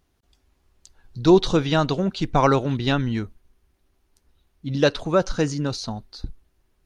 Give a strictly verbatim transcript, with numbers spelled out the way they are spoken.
D'autres viendront qui parleront bien mieux. Il la trouva très innocente.